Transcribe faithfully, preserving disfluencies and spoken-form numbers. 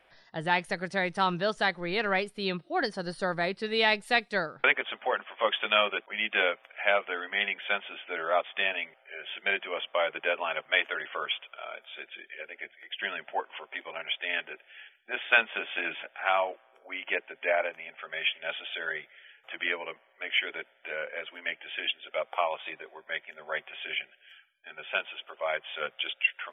As Ag Secretary Tom Vilsack reiterates the importance of the survey to the ag sector. I think it's important for folks to know that we need to have the remaining census that are outstanding uh, submitted to us by the deadline of May thirty-first. Uh, it's, it's, I think it's extremely important for people to understand that this census is how we get the data and the information necessary to be able to make sure that uh, as we make decisions about policy that we're making the right decision. And the census provides uh, just tr-